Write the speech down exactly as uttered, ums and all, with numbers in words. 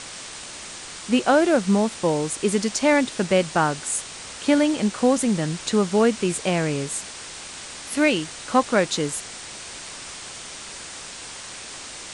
The odor of mothballs is a deterrent for bed bugs, killing and causing them to avoid these areas. three. Cockroaches.